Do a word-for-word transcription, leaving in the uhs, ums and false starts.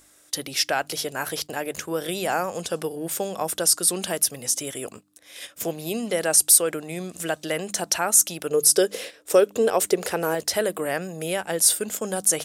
Die staatliche Nachrichtenagentur R I A unter Berufung auf das Gesundheitsministerium. Fomin, der das Pseudonym Wladlen Tatarski benutzte, folgten auf dem Kanal Telegram mehr als fünfhundertsechzig